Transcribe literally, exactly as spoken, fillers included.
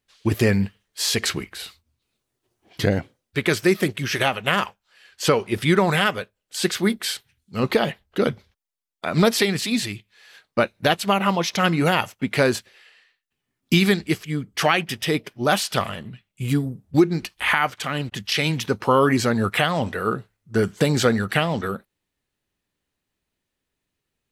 within six weeks. Okay. Because they think you should have it now. So if you don't have it, six weeks, okay, good. I'm not saying it's easy, but that's about how much time you have, because even if you tried to take less time, you wouldn't have time to change the priorities on your calendar, the things on your calendar.